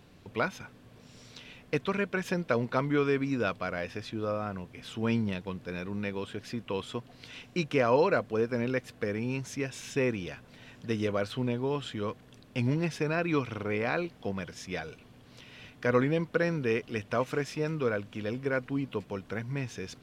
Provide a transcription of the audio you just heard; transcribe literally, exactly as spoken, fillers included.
Plaza. Esto representa un cambio de vida para ese ciudadano que sueña con tener un negocio exitoso y que ahora puede tener la experiencia seria de llevar su negocio en un escenario real comercial. Carolina Emprende le está ofreciendo el alquiler gratuito por tres meses